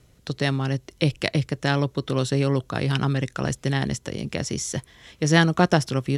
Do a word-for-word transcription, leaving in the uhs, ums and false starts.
toteamaan, että ehkä, ehkä tämä lopputulos ei ollutkaan ihan amerikkalaisten äänestäjien käsissä. Ja sehän on katastrofi,